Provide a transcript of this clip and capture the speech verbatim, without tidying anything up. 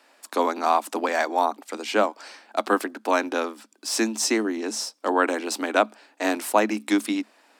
going off the way I want for the show. A perfect blend of sin serious, a word I just made up, and flighty, goofy,